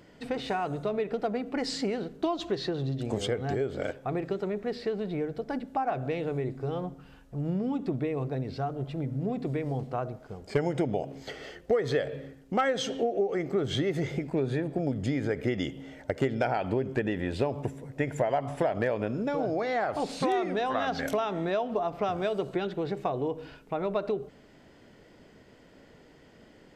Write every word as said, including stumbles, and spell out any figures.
fechado. Então o americano também precisa, todos precisam de dinheiro. Com certeza, né? É. O americano também precisa de dinheiro. Então está de parabéns o americano, muito bem organizado, um time muito bem montado em campo. Isso é muito bom. Pois é, mas o, o, inclusive, inclusive, como diz aquele, aquele narrador de televisão, tem que falar pro Flamel, né? Não é, é assim, o Flamel. Flamel. É Flamel, a Flamel do pênalti que você falou, o Flamel bateu